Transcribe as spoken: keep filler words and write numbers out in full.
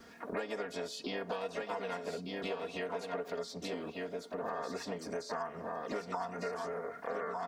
regular just earbuds, you're probably not going to be able to hear this, but if you listen to hear this, but uh, listening to this on uh, good monitors or other